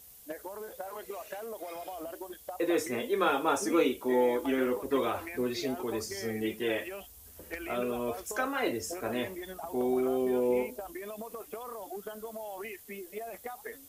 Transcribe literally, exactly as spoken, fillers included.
えっとですね、今、まあ、すごいこういろいろことが同時進行で進んでいて、あのふつかまえですかね、こう